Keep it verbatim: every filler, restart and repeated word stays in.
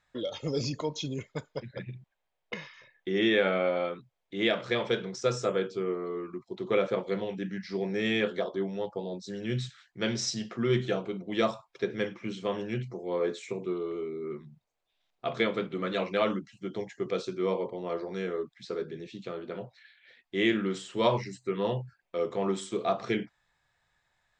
Oula, vas-y, continue. Et, euh, et après, en fait, donc ça, ça va être euh, le protocole à faire vraiment au début de journée, regarder au moins pendant dix minutes, même s'il pleut et qu'il y a un peu de brouillard, peut-être même plus vingt minutes pour euh, être sûr de. Après, en fait, de manière générale, le plus de temps que tu peux passer dehors pendant la journée, euh, plus ça va être bénéfique, hein, évidemment. Et le soir, justement, euh, quand le so- après le